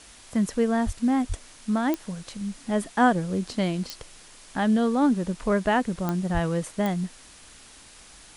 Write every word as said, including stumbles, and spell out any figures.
Since we last met, my fortune has utterly changed. I'm no longer the poor vagabond that I was then.